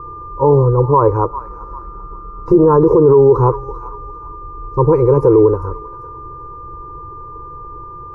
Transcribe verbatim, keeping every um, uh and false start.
โอ้น้องพลอยครับทีมงานทุกคนรู้ครับน้องพลอยเองก็น่าจะรู้นะครับ